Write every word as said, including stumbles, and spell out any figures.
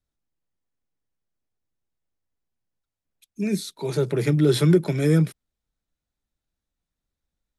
Tiene sus cosas, por ejemplo, son de comedia.